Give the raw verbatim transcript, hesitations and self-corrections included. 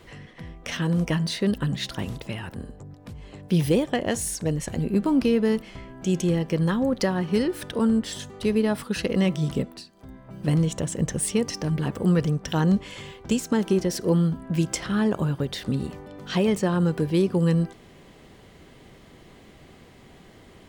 kann ganz schön anstrengend werden. Wie wäre es, wenn es eine Übung gäbe, die dir genau da hilft und dir wieder frische Energie gibt? Wenn dich das interessiert, dann bleib unbedingt dran. Diesmal geht es um Vitaleurythmie, heilsame Bewegungen,